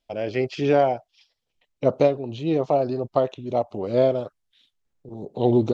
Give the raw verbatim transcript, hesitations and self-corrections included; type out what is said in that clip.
Cara, a gente já, já pega um dia, vai ali no Parque Ibirapuera, um, um lugar